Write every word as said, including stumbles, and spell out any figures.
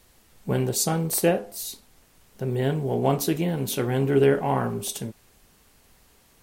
When the sun sets, the men will once again surrender their arms to me.